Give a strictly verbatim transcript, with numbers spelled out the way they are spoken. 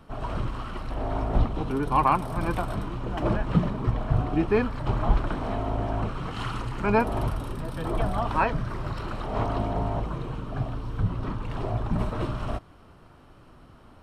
Jeg tror vi snart er den. Vent litt da. Litt til. Vent litt. Jeg ser ikke ennå. Nei.